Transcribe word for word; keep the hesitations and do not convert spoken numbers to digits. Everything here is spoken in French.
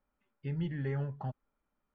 Émile Léon Canton.